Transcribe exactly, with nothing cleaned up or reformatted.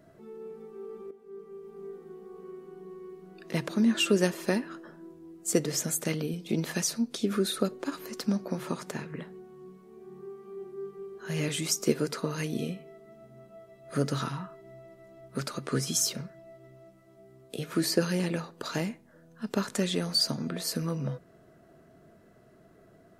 La première chose à faire, c'est de s'installer d'une façon qui vous soit parfaitement confortable. Réajustez votre oreiller, vos draps, votre position, et vous serez alors prêt à partager ensemble ce moment.